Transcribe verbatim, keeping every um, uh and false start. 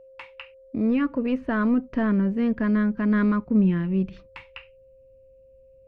nnya ku bisaamu ttaano zenkanankana amakumi abiri.